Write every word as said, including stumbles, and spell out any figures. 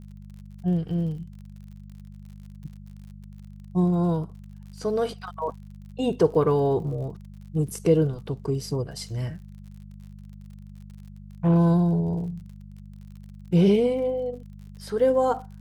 うんうん。うんうん。その人のいいところも見つけるの得意そうだしね。ああ。ええ、それは